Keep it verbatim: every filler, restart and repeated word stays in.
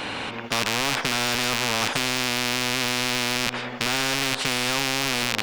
الرحمن الرحيم مالك يوم